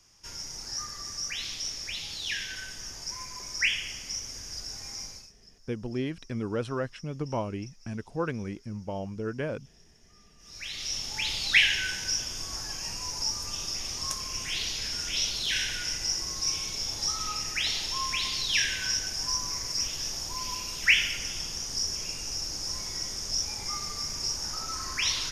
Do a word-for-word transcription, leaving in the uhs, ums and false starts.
They believed in the resurrection of the body and accordingly embalmed their dead.